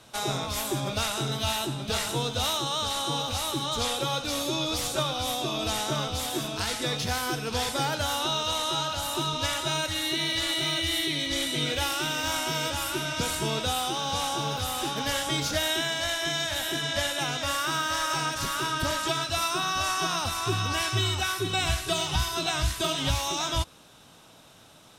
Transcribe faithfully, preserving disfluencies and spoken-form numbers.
من قد خدا تو را دوست دارم، اگه کرب و بلا نبری میمیرم، به خدا نمیشه دلم از تو جدا، نمیدم به دو عالم دنیا.